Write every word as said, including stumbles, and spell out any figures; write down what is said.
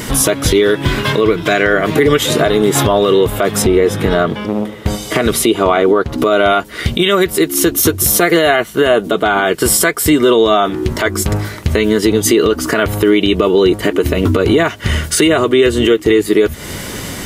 sexier, a little bit better. I'm pretty much just adding these small little effects so you guys can um, kind of see how I worked. But uh, you know, it's it's it's it's, sec it's a sexy little um, text thing. As you can see, it looks kind of three D bubbly type of thing. But yeah, so yeah, hope you guys enjoyed today's video.